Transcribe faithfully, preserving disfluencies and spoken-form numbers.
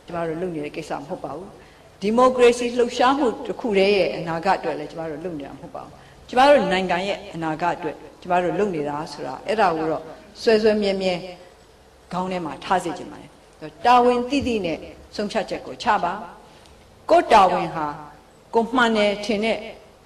ကျမတို့လုပ်နေတဲ့ကိစ္စမဟုတ်ပါဘူးဒီမိုကရေစီလှုပ်ရှားမှုတစ်ခုတည်းရဲ့အနာဂတ်အတွက်လည်းကျမတို့လုပ်နေတာမဟုတ်ပါဘူးကျမတို့နိုင်ငံရဲ့အနာဂတ်အတွက်ကျမတို့လုပ်နေတာဆိုတာအဲ့ဒါကိုတော့ဆွဲဆွဲမြဲမြဲခေါင်းထဲမှာထားစေချင်ပါတယ်တာဝန်တိတိနဲ့ဆုံးဖြတ်ချက်ကိုချပါကိုတာဝန်ဟာကိုမှန်တယ်ထင်တဲ့